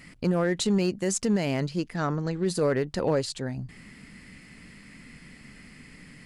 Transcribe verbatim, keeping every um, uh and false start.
In order to meet this demand, he commonly resorted to oystering.